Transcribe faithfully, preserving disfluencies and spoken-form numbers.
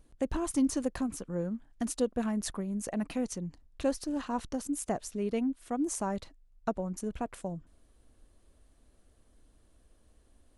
They passed into the concert room and stood behind screens and a curtain, close to the half-dozen steps leading from the side up onto the platform.